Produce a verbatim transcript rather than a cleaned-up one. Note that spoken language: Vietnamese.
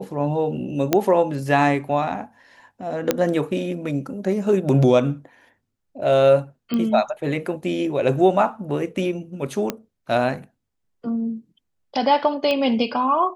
from home mà work from home dài quá, ờ, đâm ra nhiều khi mình cũng thấy hơi buồn buồn. Ờ, thi Ừ. thoảng vẫn phải lên công ty gọi là warm up với team một chút đấy. Ừ. Thật ra công ty mình thì có